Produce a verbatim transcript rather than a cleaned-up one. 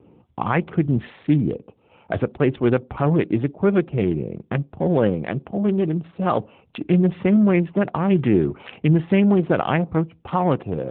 I couldn't see it as a place where the poet is equivocating and pulling and pulling it himself in the same ways that I do, in the same ways that I approach politics.